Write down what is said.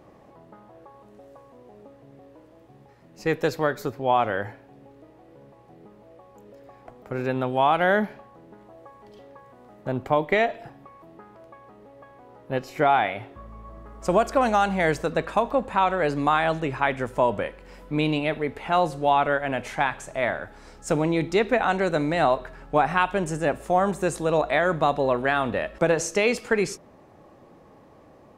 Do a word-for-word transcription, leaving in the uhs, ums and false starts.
See if this works with water. Put it in the water, then poke it, and it's dry. So what's going on here is that the cocoa powder is mildly hydrophobic, meaning it repels water and attracts air. So when you dip it under the milk, what happens is it forms this little air bubble around it, but it stays pretty